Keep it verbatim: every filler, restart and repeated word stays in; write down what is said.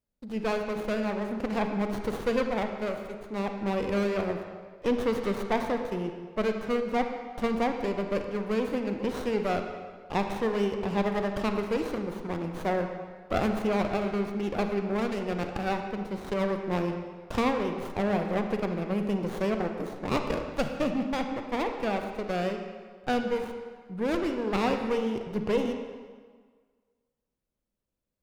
you guys were saying I wasn't going to have much to say about this. It's not my area of interest or specialty, but it turns out, turns out, David, that you're raising an issue that actually I had another conversation this morning. So the N C R editors meet every morning, and I, I happen to share with my colleagues, all right, I don't think I'm going to have anything to say about this rocket thing on the podcast today, and this really lively debate